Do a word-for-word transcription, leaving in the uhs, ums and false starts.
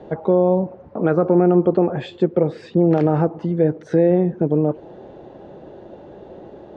Jako nezapomenem potom ještě prosím na nahatý věci, nebo na